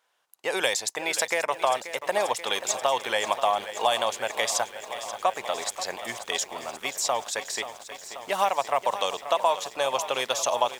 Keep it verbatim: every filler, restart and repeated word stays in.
Ja yleisesti niissä kerrotaan, että Neuvostoliitossa tauti leimataan lainausmerkeissä kapitalistisen yhteiskunnan vitsaukseksi, ja harvat raportoidut tapaukset Neuvostoliitossa ovat